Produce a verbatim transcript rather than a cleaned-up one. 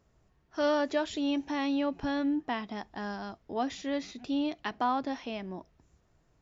Her 就是音朋友朋 but、uh, 我是是听 about him